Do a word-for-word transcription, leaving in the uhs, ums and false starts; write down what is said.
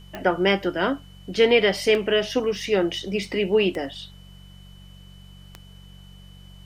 del mètode genera sempre solucions distribuïdes.